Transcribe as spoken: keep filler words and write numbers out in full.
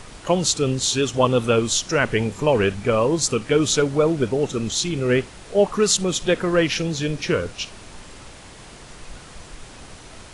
Constance is one of those strapping florid girls that go so well with autumn scenery or Christmas decorations in church.